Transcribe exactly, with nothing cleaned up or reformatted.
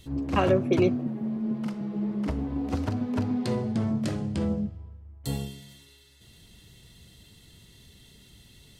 Hallo Philipp.